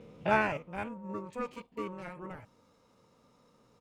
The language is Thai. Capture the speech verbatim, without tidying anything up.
ได้งั้นมึงช่วยคิดทีมงานกูหน่อย